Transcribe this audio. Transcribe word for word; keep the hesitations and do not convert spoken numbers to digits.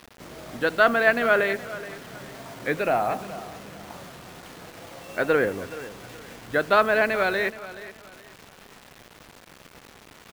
जद्दा में रहने वाले इधर आ, इधर वे लो, जद्दा में रहने वाले